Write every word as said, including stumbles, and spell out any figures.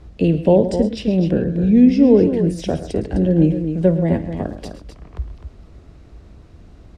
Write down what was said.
a vaulted chamber usually constructed underneath the rampart.